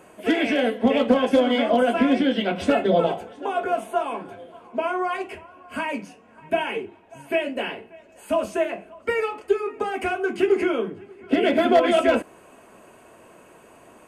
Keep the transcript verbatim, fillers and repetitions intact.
九州、この東京に俺は九州人が来たってこと。マンライク、ハイジ、ダイ、仙台、そしてビッグアップトゥーバーカンのキム君。キム君もビッグアップです。